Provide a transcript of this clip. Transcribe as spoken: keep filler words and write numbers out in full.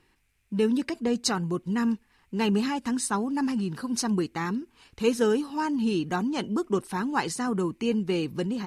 Nếu như cách đây tròn một năm, ngày mười hai tháng sáu năm hai nghìn không trăm mười tám, thế giới hoan hỉ đón nhận bước đột phá ngoại giao đầu tiên về vấn đề hạt